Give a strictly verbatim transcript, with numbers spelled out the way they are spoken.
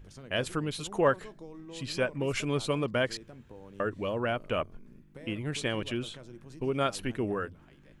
As for Missus Quark, she sat motionless on the back seat, well wrapped up, eating her sandwiches, but would not speak a word.